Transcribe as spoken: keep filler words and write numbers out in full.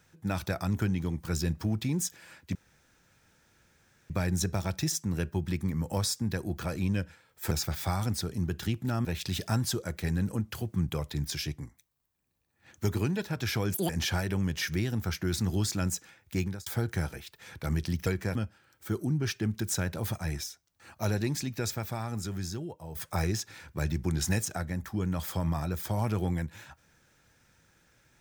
Nach der Ankündigung Präsident Putins, die beiden Separatistenrepubliken im Osten der Ukraine für das Verfahren zur Inbetriebnahme rechtlich anzuerkennen und Truppen dorthin zu schicken. Begründet hatte Scholz die Entscheidung mit schweren Verstößen Russlands gegen das Völkerrecht. Damit liegt Völker für unbestimmte Zeit auf Eis. Allerdings liegt das Verfahren sowieso auf Eis, weil die Bundesnetzagentur noch formale Forderungen